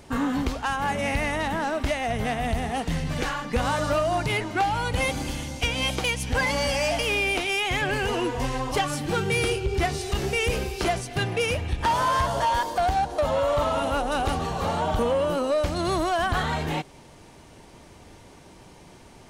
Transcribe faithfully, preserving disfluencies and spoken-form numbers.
Who I am, yeah, yeah. God, God wrote it, wrote it in His plan, just for me, just for me, just for me. Oh, oh, oh, oh, oh.